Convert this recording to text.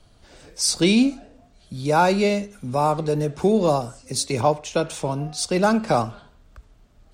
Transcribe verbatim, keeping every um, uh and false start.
Sri Jayewardenepura ist die Hauptstadt von Sri Lanka.